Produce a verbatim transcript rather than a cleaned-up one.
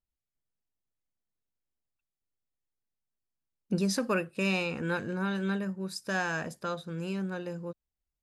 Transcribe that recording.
¿Y eso por qué? ¿No, no, no les gusta Estados Unidos? ¿No les gusta?